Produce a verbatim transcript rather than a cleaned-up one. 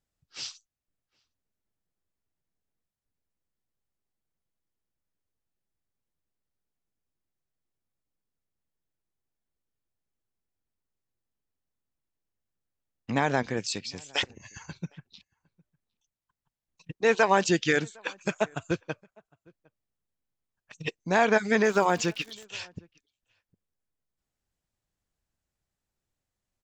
Nereden kredi çekeceğiz? Ne zaman çekiyoruz? Nereden ve ne zaman çekiyoruz?